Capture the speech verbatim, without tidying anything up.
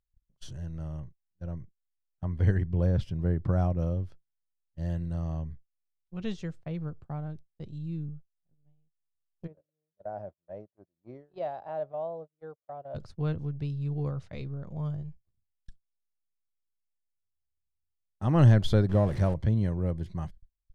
and uh, that I'm I'm very blessed and very proud of. And um, what is your favorite product that you made? That I have made through the years? Yeah, out of all of your products, what would be your favorite one? I'm gonna have to say the garlic jalapeno rub is my